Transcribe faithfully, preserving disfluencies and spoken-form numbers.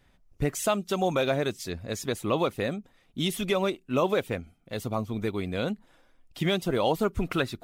백삼 점 오 메가헤르츠 에스비에스 러브 에프엠, 이수경의 러브 에프엠에서 방송되고 있는 김현철의 어설픈 클래식